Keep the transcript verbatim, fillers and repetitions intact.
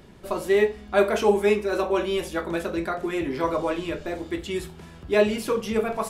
Fazer, aí o cachorro vem, traz a bolinha, você já começa a brincar com ele, joga a bolinha, pega o petisco, e ali seu dia vai passar